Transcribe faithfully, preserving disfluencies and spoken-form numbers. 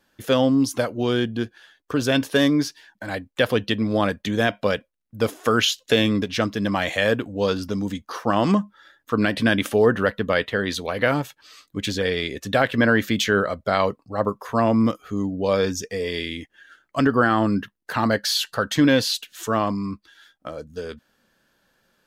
films that would present things. And I definitely didn't want to do that. But the first thing that jumped into my head was the movie Crumb from nineteen ninety-four, directed by Terry Zwigoff, which is a, it's a documentary feature about Robert Crumb, who was a underground comics cartoonist from uh, the